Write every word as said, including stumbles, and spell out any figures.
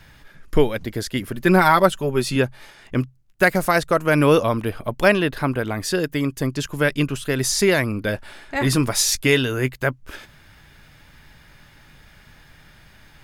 på, at det kan ske. Fordi den her arbejdsgruppe siger, jamen, der kan faktisk godt være noget om det. Oprindeligt ham, der lancerede ideen, tænkte, det skulle være industrialiseringen, der ja. ligesom var skældet, ikke? Der